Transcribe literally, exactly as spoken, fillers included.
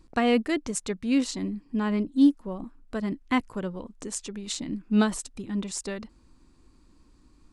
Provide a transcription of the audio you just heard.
By a good distribution, not an equal, but an equitable distribution must be understood.